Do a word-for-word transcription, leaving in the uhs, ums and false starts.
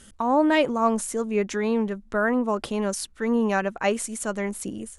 All night long, Sylvia dreamed of burning volcanoes springing out of icy southern seas.